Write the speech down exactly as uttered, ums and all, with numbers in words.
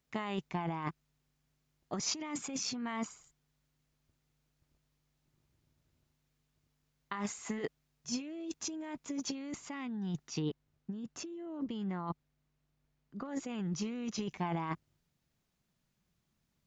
会からお知らせします。明日じゅういちがつじゅうさんにち日曜日のごぜんじゅうじから